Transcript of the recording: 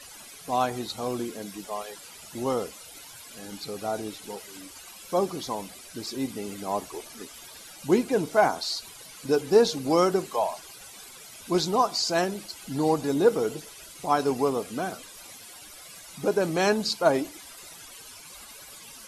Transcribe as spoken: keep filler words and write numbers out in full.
by His holy and divine Word. And so that is what we focus on this evening in Article three. We confess that this Word of God was not sent nor delivered by the will of man, but that men spake